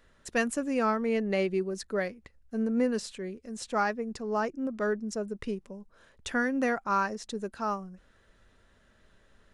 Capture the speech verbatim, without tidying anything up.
The expense of the army and navy was great, and the ministry, in striving to lighten the burdens of the people, turned their eyes to the colony.